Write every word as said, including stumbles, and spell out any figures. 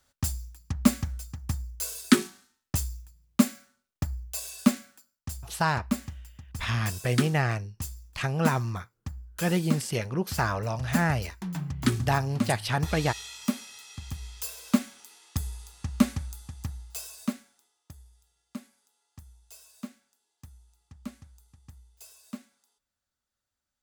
ทราบผ่านไปไม่นานทั้งลำอ่ะก็ได้ยินเสียงลูกสาวร้องไห้อ่ะดังจากชั้นประหยัด